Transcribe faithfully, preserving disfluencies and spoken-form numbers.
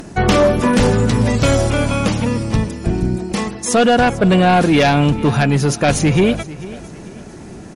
Saudara pendengar yang Tuhan Yesus kasihi,